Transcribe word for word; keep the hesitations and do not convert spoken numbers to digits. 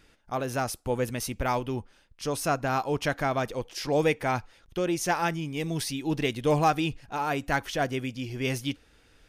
Ale zas povedzme si pravdu, čo sa dá očakávať od človeka, ktorý sa ani nemusí udrieť do hlavy a aj tak všade vidí hviezdi.